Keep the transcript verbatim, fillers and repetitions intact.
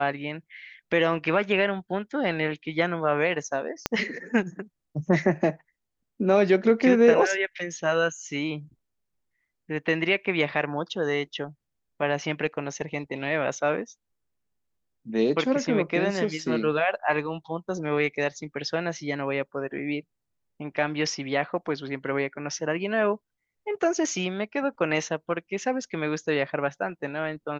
a alguien, pero aunque va a llegar un punto en el que ya no va a haber, ¿sabes? No, yo creo que de, Chuta, o no s- había pensado así. Eh, Tendría que viajar mucho, de hecho, para siempre conocer gente nueva, ¿sabes? de hecho, Porque ahora si que me lo quedo en el pienso, mismo sí. lugar, a algún punto me voy a quedar sin personas y ya no voy a poder vivir. En cambio, si viajo, pues siempre voy a conocer a alguien nuevo. Entonces sí, me quedo con esa, porque sabes que me gusta viajar bastante, ¿no?